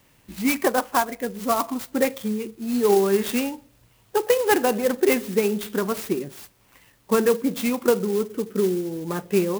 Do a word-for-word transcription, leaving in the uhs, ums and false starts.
Dica da Fábrica dos Óculos por aqui. E hoje eu tenho um verdadeiro presente para vocês. Quando eu pedi o produto para o Matheus,